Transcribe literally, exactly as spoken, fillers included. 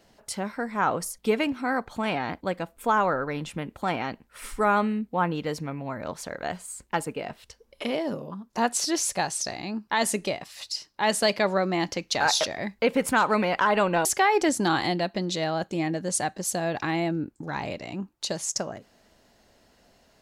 to her house, giving her a plant, like a flower arrangement plant, from Juanita's memorial service as a gift. Ew, that's disgusting. As a gift, as like a romantic gesture. Uh, if it's not romantic, I don't know. This guy does not end up in jail at the end of this episode. I am rioting, just to like.